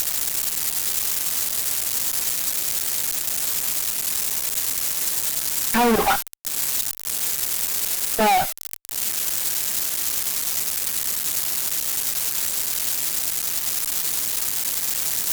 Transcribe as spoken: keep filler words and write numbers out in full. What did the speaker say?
还有吧，对。